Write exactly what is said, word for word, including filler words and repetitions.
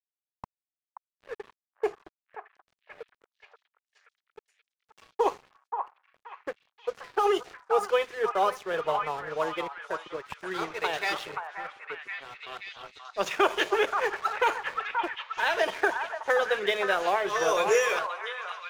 Tell me what's going through your thoughts right about now. I mean, while you're getting prepared for like three entire missions. I haven't heard of them getting that large, though. Oh, yeah.